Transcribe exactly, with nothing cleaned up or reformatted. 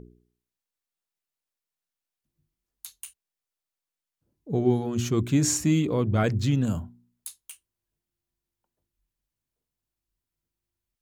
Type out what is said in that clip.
Òwòrò ṣòkí sí ọgbà jìnnà.